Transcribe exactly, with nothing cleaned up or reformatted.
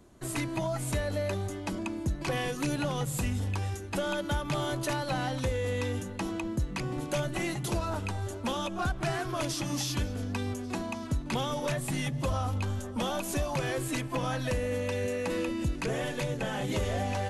Si posele perulosi t'en a mancha l'allée tandis toi mon papa mon chouchou mon ouais si pas mon se ouais si pas les belle naïe